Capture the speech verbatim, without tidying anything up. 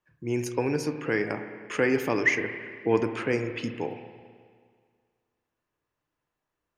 means owners of prayer, prayer fellowship, or the praying people.